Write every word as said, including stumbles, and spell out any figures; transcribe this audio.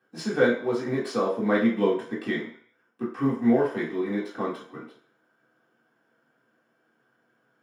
This event was in itself a mighty blow to the king, but proved more fatal in its consequences.